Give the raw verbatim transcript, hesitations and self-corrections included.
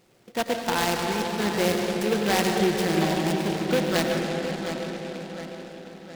Step five, read for a bit, do a gratitude journal, and keep a good record.